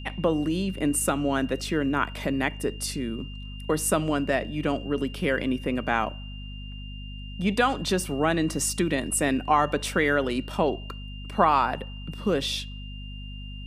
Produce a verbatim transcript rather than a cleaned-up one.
believe in someone that you're not connected to, or someone that you don't really care anything about. You don't just run into students and arbitrarily poke, prod, push.